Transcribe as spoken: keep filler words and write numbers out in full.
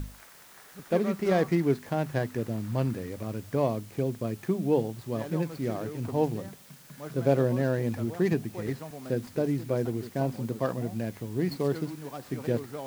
W T I P was contacted on Monday about a dog killed by two wolves while in its yard in Hovland. The veterinarian who treated the case said studies by the Wisconsin Department of Natural Resources suggest